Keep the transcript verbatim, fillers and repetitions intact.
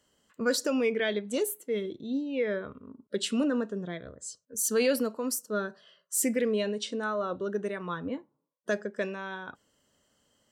Во что мы играли в детстве и почему нам это нравилось. Свое знакомство с играми я начинала благодаря маме, так как она